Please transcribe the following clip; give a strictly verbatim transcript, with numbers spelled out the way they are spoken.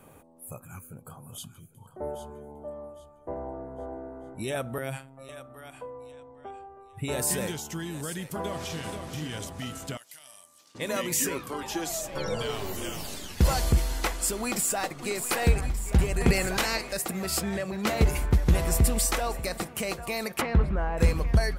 Fuck it, I'm finna call up some people. Yeah, bruh. Yeah, bruh. Yeah, bruh. P S A. Industry Ready Production. P S beats dot com. N L B C. Purchase now, now. Fuck it. So we decided to get faded. Get it in the night, that's the mission, and we made it. Niggas too stoked, got the cake and the candles. Nah, it ain't my birthday.